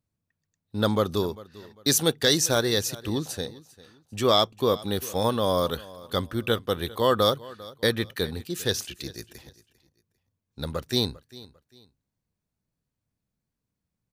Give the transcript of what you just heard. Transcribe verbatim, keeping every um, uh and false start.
Number دو، اس میں کئی سارے ایسے ٹولز ہیں جو آپ کو اپنے فون اور کمپیوٹر پر ریکارڈ اور ایڈٹ کرنے کی فیسلٹی دیتے ہیں۔ نمبر تین،